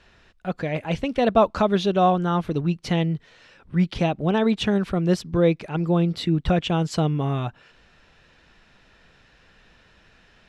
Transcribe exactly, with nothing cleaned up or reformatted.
Okay, I think that about covers it all now for the Week ten recap. When I return from this break, I'm going to touch on some uh,